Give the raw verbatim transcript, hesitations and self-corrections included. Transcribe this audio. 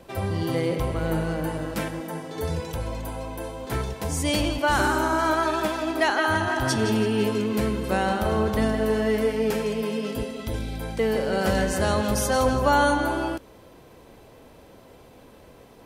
lệ mờ dĩ vãng đã chìm vào đời, tựa dòng sông vắng